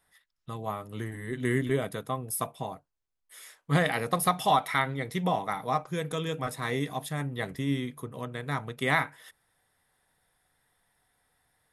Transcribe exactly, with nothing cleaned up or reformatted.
ระวังหรือหรือหรืออาจจะต้องซัพพอร์ตไม่อาจจะต้องซัพพอร์ตทางอย่างที่บอกอะว่าเพื่อนก็เลือกมาใช้ออปชันอย่างที่คุณโอนแนะนำเมื่อกี้